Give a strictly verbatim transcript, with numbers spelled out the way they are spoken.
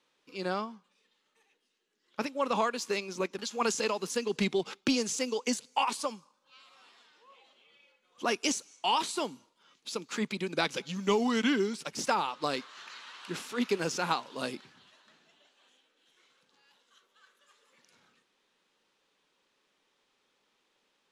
you know? I think one of the hardest things, like I just want to say to all the single people, being single is awesome. Like, it's awesome. Some creepy dude in the back is like, you know it is. Like, stop. Like, you're freaking us out. Like,